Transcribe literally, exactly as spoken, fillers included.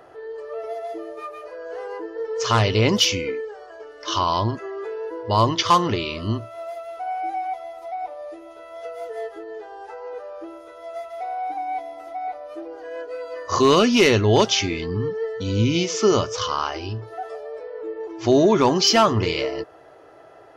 采莲曲，唐·王昌龄。荷叶罗裙一色裁，芙蓉向脸